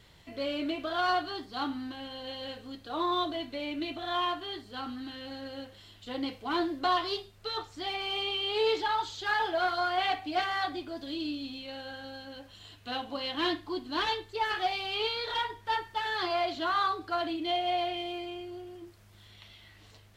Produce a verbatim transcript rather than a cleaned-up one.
Bébé, mes braves hommes, vous tombez, bébé, mes braves hommes, je n'ai point de barrique pour ces Jean Chalot et Pierre des Gaudries, pour boire un coup de vin carré, Rantatin et Jean Collinet.